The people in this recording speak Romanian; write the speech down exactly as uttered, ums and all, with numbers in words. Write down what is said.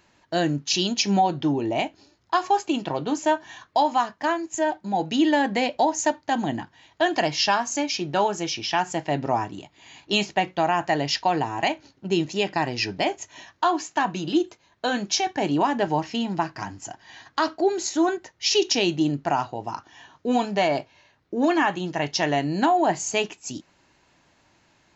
În cinci module a fost introdusă o vacanță mobilă de o săptămână, între șase și douăzeci și șase februarie. Inspectoratele școlare din fiecare județ au stabilit în ce perioadă vor fi în vacanță. Acum sunt și cei din Prahova, unde una dintre cele nouă secții